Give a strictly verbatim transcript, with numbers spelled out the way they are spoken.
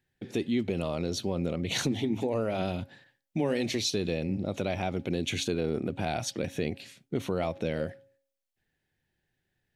that you've been on is one that I'm becoming more uh, more interested in. Not that I haven't been interested in it in the past, but I think if we're out there